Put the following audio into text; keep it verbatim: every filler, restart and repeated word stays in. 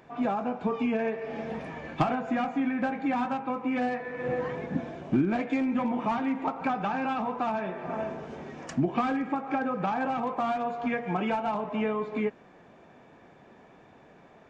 की आदत होती है, हर सियासी लीडर की आदत होती है, लेकिन जो मुखालिफत का दायरा होता है, मुखालिफत का जो दायरा होता है उसकी एक मर्यादा होती है, उसकी